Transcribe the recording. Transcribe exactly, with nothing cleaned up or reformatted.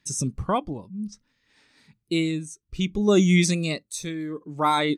to some problems is people are using it to write